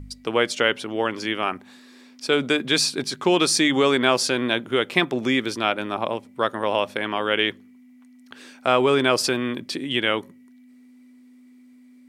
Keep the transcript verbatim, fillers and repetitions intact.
the White Stripes and Warren Zevon. So the, just it's cool to see Willie Nelson, who I can't believe is not in the Hall, Rock and Roll Hall of Fame already. Uh, Willie Nelson, t- you know,